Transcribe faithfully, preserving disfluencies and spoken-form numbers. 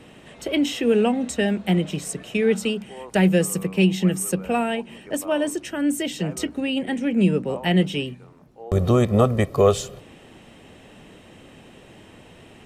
to ensure long-term energy security, diversification of supply, as well as a transition to green and renewable energy. We do it not because